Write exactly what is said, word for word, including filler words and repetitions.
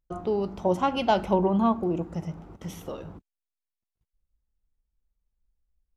또 더 사귀다 결혼하고 이렇게 됐, 됐어요.